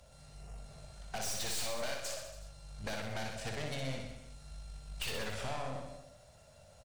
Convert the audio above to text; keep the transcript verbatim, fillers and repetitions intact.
از جسارت در مرتبه‌ای که عرفان